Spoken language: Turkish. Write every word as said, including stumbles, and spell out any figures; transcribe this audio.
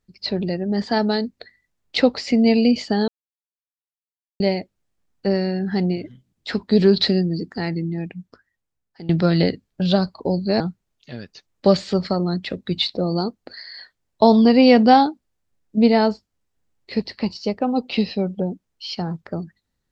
türleri. Mesela ben çok sinirliysem de e, Hı hani hı. çok gürültülü müzikler dinliyorum. Hani böyle rock oluyor ya, Evet. bası falan çok güçlü olan. Onları ya da biraz kötü kaçacak ama küfürlü şarkı.